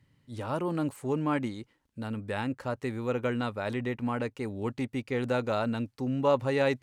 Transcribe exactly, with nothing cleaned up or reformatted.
ಯಾರೋ ನಂಗ್ ಫೋನ್ ಮಾಡಿ ನನ್ ಬ್ಯಾಂಕ್ ಖಾತೆ ವಿವರಗಳ್ನ ವ್ಯಾಲಿಡೇಟ್ ಮಾಡಕ್ಕೆ ಒ.ಟಿ.ಪಿ. ಕೇಳ್ದಾಗ ನಂಗ್ ತುಂಬಾ ಭಯ ಆಯ್ತು.